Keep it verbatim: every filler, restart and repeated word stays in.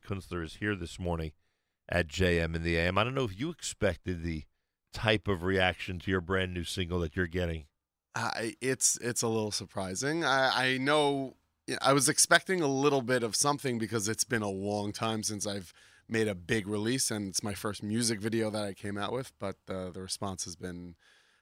Kunstler is here this morning at J M in the A M. I don't know if you expected the type of reaction to your brand new single that you're getting. Uh, it's it's a little surprising. I, I know I was expecting a little bit of something because it's been a long time since I've made a big release, and it's my first music video that I came out with, but uh, the response has been